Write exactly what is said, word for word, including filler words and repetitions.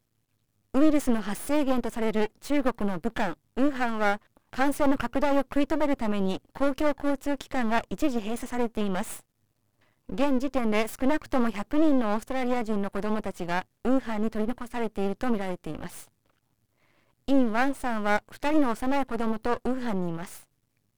ウイルスの発生源とされる中国の武漢、ウーハンは感染の拡大を食い止めるために公共交通機関が一時閉鎖されています。現時点で少なくともひゃくにんのオーストラリア人の子どもたちがウーハンに取り残されているとみられています。イン・ワンさんはふたりの幼い子どもとウーハンにいます。